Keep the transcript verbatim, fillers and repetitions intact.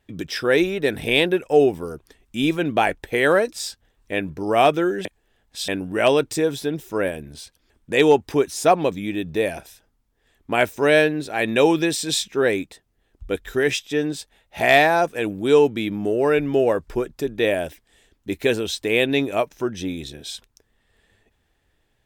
betrayed and handed over even by parents and brothers and relatives and friends. They will put some of you to death. My friends, I know this is straight, but Christians have and will be more and more put to death because of standing up for Jesus.